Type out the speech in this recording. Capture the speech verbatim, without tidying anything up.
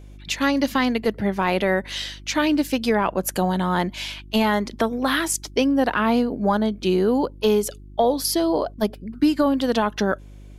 trying to find a good provider, trying to figure out what's going on. And the last thing that I want to do is also like be going to the doctor